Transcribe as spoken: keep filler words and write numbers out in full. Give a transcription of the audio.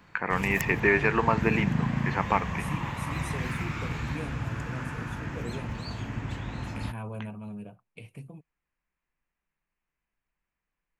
Caroni, ese debe ser lo más de lindo, esa parte. Sí, sí, se ve súper bien, la verdad, se ve súper bien. Ajá, bueno, hermano, mira, este es como